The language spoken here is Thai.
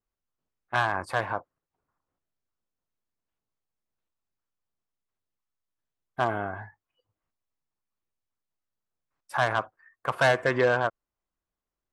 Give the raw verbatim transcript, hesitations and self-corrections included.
อาใช่ครับอาใช่ครับกาแฟจะเยอะครับ